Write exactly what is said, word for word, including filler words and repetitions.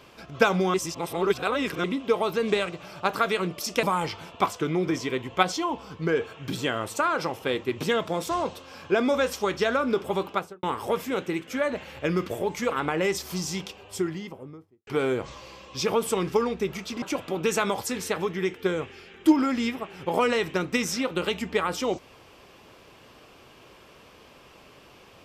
d'un moins six cents le mythe de Rosenberg, à travers une psychavage, parce que non désirée du patient, mais bien sage en fait, et bien pensante. La mauvaise foi d'Yalom ne provoque pas seulement un refus intellectuel, elle me procure un malaise physique. Ce livre me fait peur. J'y ressens une volonté d'utilité pour désamorcer le cerveau du lecteur. Tout le livre relève d'un désir de récupération.